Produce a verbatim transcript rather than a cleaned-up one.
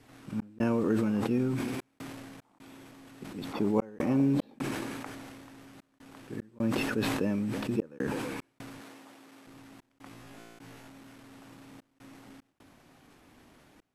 Now what we're going to do, these two wire ends, we're going to twist them together.